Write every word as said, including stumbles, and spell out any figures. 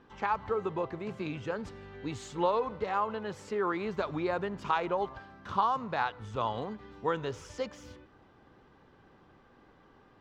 chapter of the book of Ephesians, we slowed down in a series that we have entitled Combat Zone. We're in the sixth